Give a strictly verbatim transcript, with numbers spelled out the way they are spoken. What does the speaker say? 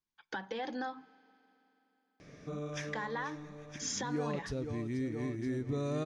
Paterno, Scala, Zamora.